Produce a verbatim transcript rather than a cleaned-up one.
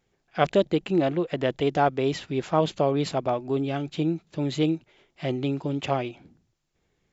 after taking a look at the database we found stories about Goh Yihan Chao Tzee Cheng and Lee Khoon Choy